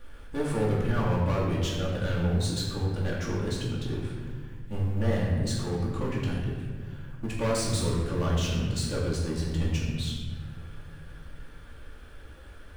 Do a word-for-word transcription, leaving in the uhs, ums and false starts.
Therefore, the power by which other animals is called the natural estimative, and man is called the cogitative, which by some sort of collation discovers these intentions.